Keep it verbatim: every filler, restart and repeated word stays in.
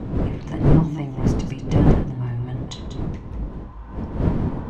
that nothing was to be done at the moment.